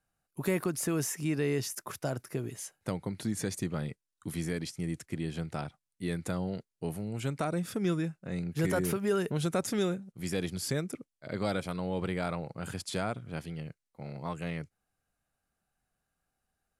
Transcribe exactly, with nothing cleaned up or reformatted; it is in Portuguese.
O que é que aconteceu a seguir a este cortar de cabeça? Então, como tu disseste bem, o Viserys tinha dito que queria jantar. E então houve um jantar em família. Em que... Jantar de família. Um jantar de família. O Viserys no centro. Agora já não o obrigaram a rastejar. Já vinha com alguém